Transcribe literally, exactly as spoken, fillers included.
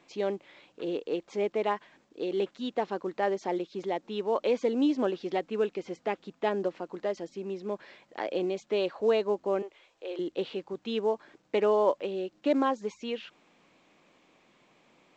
eh, etcétera, eh, le quita facultades al legislativo. Es el mismo legislativo el que se está quitando facultades a sí mismo en este juego con el ejecutivo. Pero, eh, ¿qué más decir?